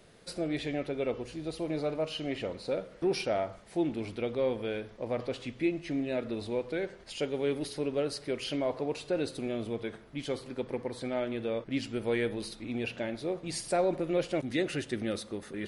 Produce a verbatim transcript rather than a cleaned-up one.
Jesienią tego roku, czyli dosłownie za dwa trzy miesiące, rusza fundusz drogowy o wartości pięć miliardów złotych, z czego województwo lubelskie otrzyma około czterysta milionów złotych, licząc tylko proporcjonalnie do liczby województw i mieszkańców. I z całą pewnością większość tych wniosków,